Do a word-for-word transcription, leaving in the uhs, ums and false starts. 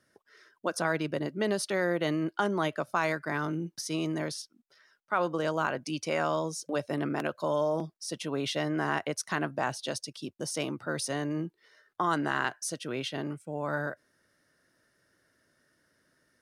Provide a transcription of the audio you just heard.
what's already been administered. And unlike a fireground scene, there's probably a lot of details within a medical situation that it's kind of best just to keep the same person on that situation for